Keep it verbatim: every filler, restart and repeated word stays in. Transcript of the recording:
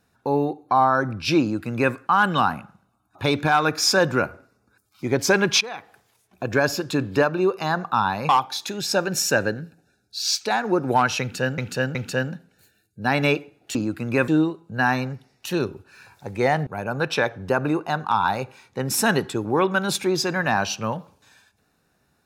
O R G. You can give online, PayPal, et cetera. You can send a check. Address it to W M I, Box two seventy-seven, Stanwood, Washington, Washington, nine eight two. You can give two nine two. Again, write on the check, W M I, then send it to World Ministries International,